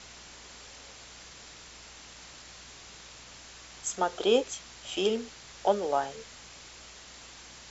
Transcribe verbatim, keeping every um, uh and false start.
смотреть фильм онлайн